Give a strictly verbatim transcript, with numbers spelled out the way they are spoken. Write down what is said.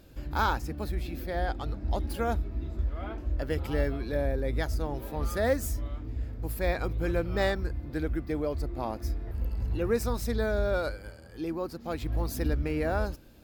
Ah, c'est parce que j'ai fait un autre avec les le, le garçons françaises pour faire un peu le même de le groupe des Worlds Apart. La raison, c'est le, les Worlds Apart, je pense, c'est le meilleur.